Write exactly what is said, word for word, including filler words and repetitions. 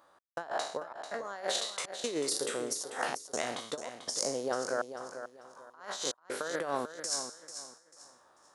but where I like choose between spectrum and adults and younger, younger, I should prefer dogs.